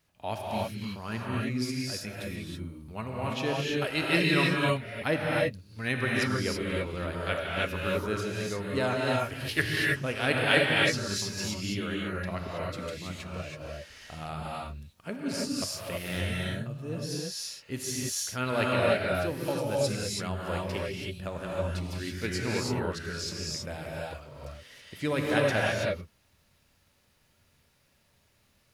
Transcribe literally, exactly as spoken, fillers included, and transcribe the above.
offbeat primaries. I think to want to watch it. it, it you know, I, I when I bring this movie up with people, they're like, I've never heard of this, and they go, yeah, yeah. Like I, I listen to this on T V or even talk about it too much, but um, I was a fan of this. It's it's kind of like a, a film that seems like realm of like taking Pelham one, two, three, but it's nowhere near as good as something like that. If you like that type of